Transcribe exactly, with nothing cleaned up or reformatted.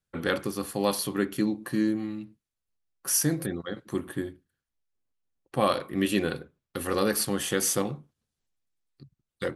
abertas a falar sobre aquilo que, que sentem, não é? Porque, pá, imagina, a verdade é que são a exceção,